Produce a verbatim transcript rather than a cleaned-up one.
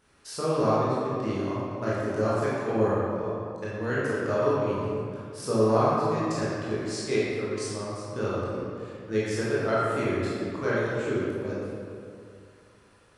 Solog is contigo, like the Delphic oracle, in words of double meaning, so long as we attempt to escape from responsibility, they exhibit our fear to declare the truth with.